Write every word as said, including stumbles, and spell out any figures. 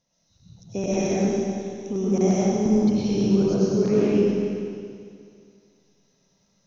And in the end he was brave.